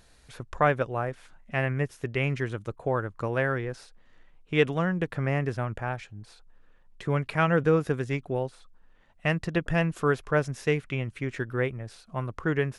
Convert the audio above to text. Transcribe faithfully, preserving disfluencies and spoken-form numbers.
of private life, and amidst the dangers of the court of Galerius, he had learned to command his own passions, to encounter those of his equals, and to depend for his present safety and future greatness on the prudence